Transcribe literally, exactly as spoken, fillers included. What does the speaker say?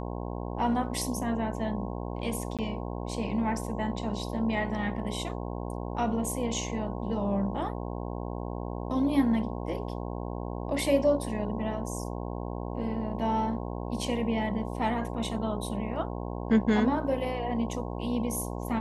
Anlatmıştım sen zaten, eski şey üniversiteden çalıştığım bir yerden arkadaşım. Ablası yaşıyordu orada. Onun yanına gittik. O şeyde oturuyordu biraz. Ee, daha içeri bir yerde, Ferhat Paşa'da oturuyor. Hı hı. Ama böyle hani çok iyi bir